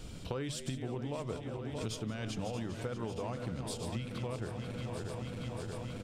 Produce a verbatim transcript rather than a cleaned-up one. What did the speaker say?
place, people would love it. Just imagine all your federal documents decluttered.